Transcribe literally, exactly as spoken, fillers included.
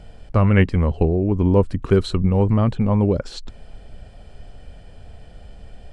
Dominating the whole were the lofty cliffs of North Mountain on the west.